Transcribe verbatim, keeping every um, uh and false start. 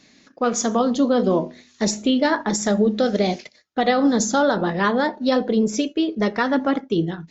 Qualsevol jugador estiga assegut o dret per a una sola vegada i al principi de cada partida.